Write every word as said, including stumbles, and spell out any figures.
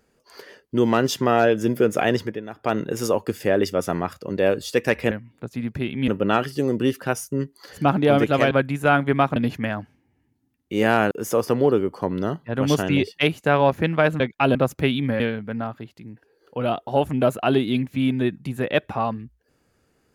Nur manchmal sind wir uns einig mit den Nachbarn, ist es auch gefährlich, was er macht. Und der steckt halt keine das I D P eine Benachrichtigung im Briefkasten. Das machen die aber mittlerweile, weil die sagen, wir machen nicht mehr. Ja, ist aus der Mode gekommen, ne? Ja, du musst die echt darauf hinweisen, dass alle das per E-Mail benachrichtigen. Oder hoffen, dass alle irgendwie eine, diese App haben.